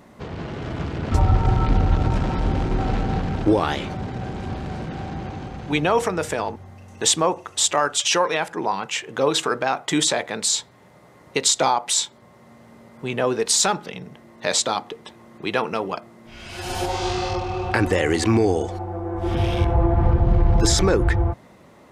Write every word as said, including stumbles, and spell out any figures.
Why? We know from the film, the smoke starts shortly after launch, it goes for about two seconds, it stops. We know that something has stopped it. We don't know what. And there is more. The smoke